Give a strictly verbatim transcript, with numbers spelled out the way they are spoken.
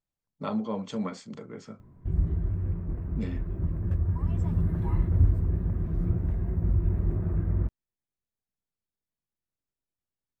나무가 엄청 많습니다. 그래서 네. 우회전입니다.